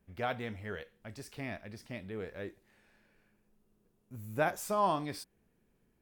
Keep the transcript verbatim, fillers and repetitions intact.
goddamn hear it. I just can't. I just can't do it. I, that song is